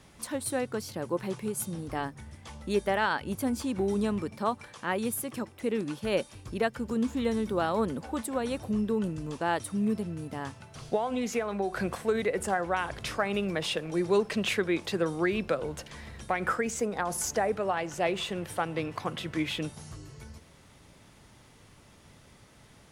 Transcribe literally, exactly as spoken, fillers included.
철수할 것이라고 발표했습니다. 이에 따라 이천십오 년부터 아이에스 격퇴를 위해 이라크군 훈련을 도와온 호주와의 공동 임무가 종료됩니다. While New Zealand will conclude its Iraq training mission, we will contribute to the rebuild by increasing our stabilization funding contribution.